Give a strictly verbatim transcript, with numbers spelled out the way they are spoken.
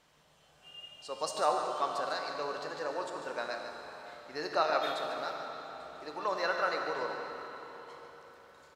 So first output காமிச்சிட்றேன். இந்த ஒரு சின்ன சின்ன ஹோல்ஸ் கொடுத்துருக்காங்க. இது எதுக்காக அப்படின்னு சொன்னீங்கன்னா இதுக்குள்ளே வந்து எலக்ட்ரானிக் போர்டு வரும்.